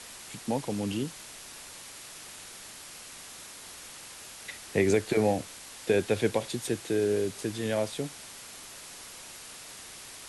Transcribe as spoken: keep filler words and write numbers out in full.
gratuitement, comme on dit. Exactement. T'as, t'as fait partie de cette, euh, de cette génération?